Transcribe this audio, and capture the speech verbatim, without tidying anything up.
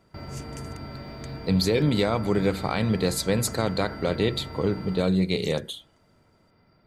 Im selben Jahr wurde der Verein mit der Svenska Dagbladet-Goldmedaille geehrt.